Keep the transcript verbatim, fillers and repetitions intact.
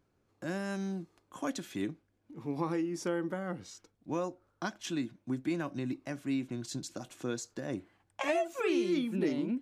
Um, quite a few. Why are you so embarrassed? Well, actually, we've been out nearly every evening since that first day. Every evening?